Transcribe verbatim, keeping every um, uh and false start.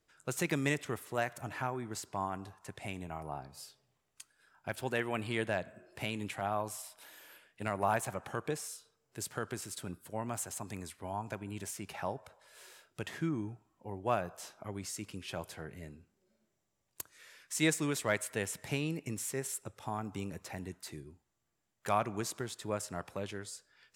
Let's take a minute to reflect on how we respond to pain in our lives. I've told everyone here that pain and trials in our lives have a purpose. This purpose is to inform us that something is wrong, that we need to seek help. But who or what are we seeking shelter in? C S Lewis writes this: pain insists upon being attended to. God whispers to us in our pleasures,